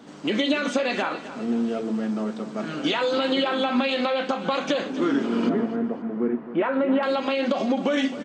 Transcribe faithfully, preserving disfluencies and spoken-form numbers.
ñu ngi ñaan Sénégal yàlla nañu yàlla may nawet ab barke yàlla nañu yàlla may ndox mu bëri